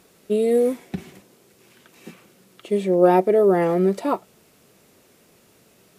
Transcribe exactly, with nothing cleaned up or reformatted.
You just wrap it around the top.